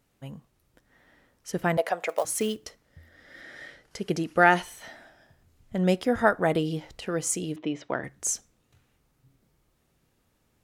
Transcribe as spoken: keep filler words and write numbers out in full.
So find a comfortable seat, take a deep breath, and make your heart ready to receive these words.